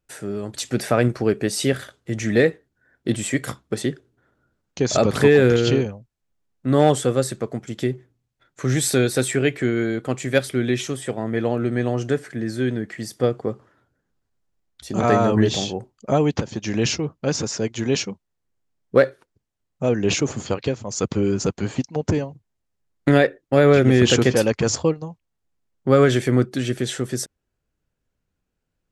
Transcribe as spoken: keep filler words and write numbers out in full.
euh, un petit peu de farine pour épaissir, et du lait, et du sucre aussi. Ok, c'est pas trop Après, euh, compliqué, hein. non, ça va, c'est pas compliqué. Faut juste euh, s'assurer que quand tu verses le lait chaud sur un mélange, le mélange d'œufs, que les œufs ne cuisent pas, quoi. Sinon, t'as une Ah omelette, en oui. gros. Ah oui, t'as fait du lait chaud. Ouais, ça c'est avec du lait chaud. Ouais, Ah, le lait chaud, faut faire gaffe, hein, ça peut, ça peut vite monter, hein. ouais, ouais, Tu ouais, le fais mais chauffer à t'inquiète. la casserole, non? Ouais, ouais, j'ai fait, mot- j'ai fait chauffer ça